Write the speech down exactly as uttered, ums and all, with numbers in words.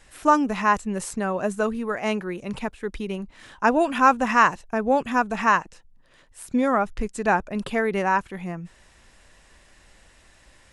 flung the hat in the snow as though he were angry, and kept repeating, "I won't have the hat! I won't have the hat!" Smurov picked it up and carried it after him.